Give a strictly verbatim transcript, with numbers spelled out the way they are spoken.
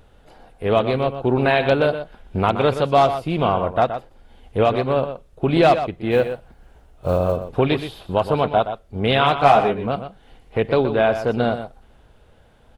ඒ වගේම කුරුණෑගල නගර සභා සීමාවටත් ඒ වගේම කුලියාපිටිය පොලිස් වසමටත් මේ ආකාරයෙන්ම හෙට උදෑසන